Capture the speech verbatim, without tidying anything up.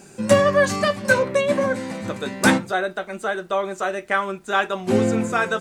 Never stuff no beaver. Stuff the rat inside, the duck inside, the dog inside, the cow inside, the moose inside, the